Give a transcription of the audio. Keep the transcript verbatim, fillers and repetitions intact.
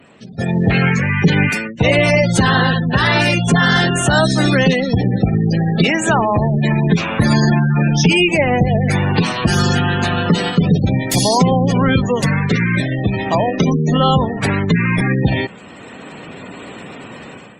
Daytime, nighttime suffering is all she gets. Come on, river, on the flow.